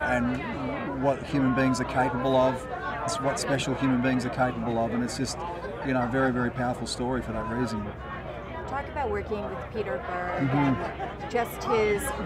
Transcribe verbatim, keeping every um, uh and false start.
and what human beings are capable of. It's what special human beings are capable of, and it's just, you know, a very, very powerful story for that reason. Talk about working with Peter Berg, mm-hmm. and just his